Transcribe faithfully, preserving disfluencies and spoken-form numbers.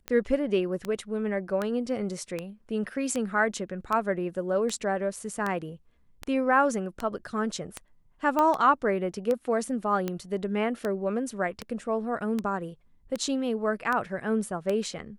The rapidity with which women are going into industry, the increasing hardship and poverty of the lower strata of society, the arousing of public conscience, have all operated to give force and volume to the demand for a woman's right to control her own body, that she may work out her own salvation.